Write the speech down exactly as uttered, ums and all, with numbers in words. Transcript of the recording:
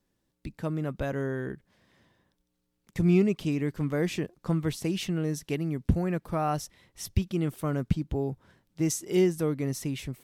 becoming a better communicator, conversion, conversationalist, getting your point across, speaking in front of people. This is the organization